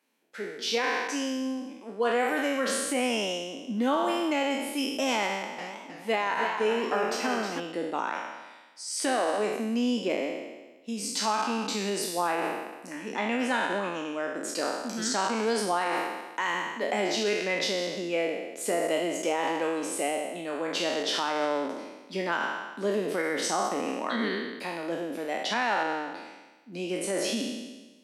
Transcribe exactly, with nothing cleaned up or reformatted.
projecting whatever they were saying, knowing that it's the end, that they are telling me goodbye. So with Negan, he's talking to his wife. Now, he, I know he's not going anywhere, but still, mm-hmm. he's talking to his wife. And as you had mentioned, he had said that his dad had always said, you know, once you have a child, you're not living for yourself anymore. Mm-hmm. You're kind of living for that child. And Negan says he